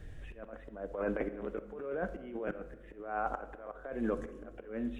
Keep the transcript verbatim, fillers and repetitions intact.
velocidad máxima de cuarenta kilómetros por hora, y bueno, se va a trabajar en lo que es la prevención